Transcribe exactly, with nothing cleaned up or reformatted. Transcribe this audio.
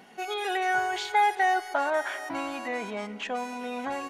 你留下的疤，你的眼中你还